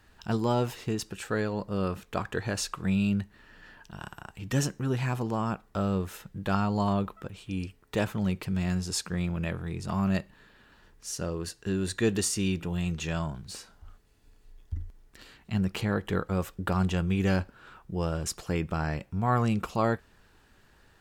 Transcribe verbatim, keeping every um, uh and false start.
I love his portrayal of Doctor Hess Green. Uh, he doesn't really have a lot of dialogue, but he definitely commands the screen whenever he's on it. So it was, it was good to see Duane Jones. And the character of Ganja Mita was played by Marlene Clark.